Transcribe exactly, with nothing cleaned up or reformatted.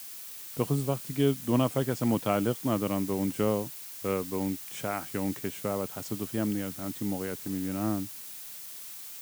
به خصوص وقتی که دو نفر که اصلا متعلق ندارن به اونجا، به اون شهر یا اون کشور و تصادفی هم نیاز همچین موقعیتی میبینن،